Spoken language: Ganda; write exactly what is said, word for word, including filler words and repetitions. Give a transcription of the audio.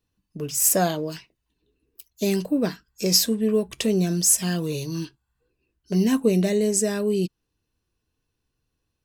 buli ssaawa. Enkuba esuubirwa okutonnya mu ssaawa emu. Mu nnaku endala eza wiiki